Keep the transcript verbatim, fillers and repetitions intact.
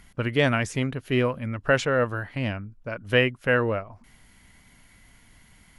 But again I seemed to feel in the pressure of her hand that vague farewell.